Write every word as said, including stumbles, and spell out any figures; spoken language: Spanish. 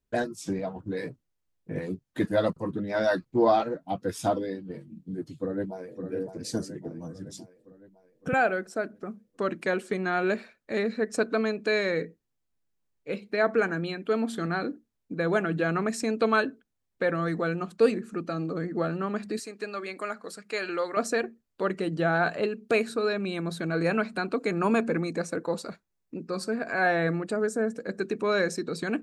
chance, digamos, de, eh, que te da la oportunidad de actuar a pesar de, de, de tu problema de, de depresión, si queremos decir así. Claro, exacto, porque al final es, es exactamente este aplanamiento emocional de, bueno, ya no me siento mal, pero igual no estoy disfrutando, igual no me estoy sintiendo bien con las cosas que logro hacer, porque ya el peso de mi emocionalidad no es tanto que no me permite hacer cosas. Entonces, eh, muchas veces este, este tipo de situaciones